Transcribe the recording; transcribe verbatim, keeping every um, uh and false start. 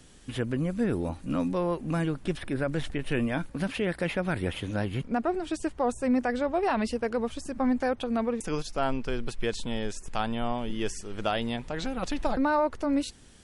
Żeby nie było, no bo mają kiepskie zabezpieczenia, zawsze jakaś awaria się znajdzie. Na pewno wszyscy w Polsce i my także obawiamy się tego, bo wszyscy pamiętają Czarnobyl. Z tego co czytałem, to jest bezpiecznie, jest tanio i jest wydajnie, także raczej tak. Mało kto myśli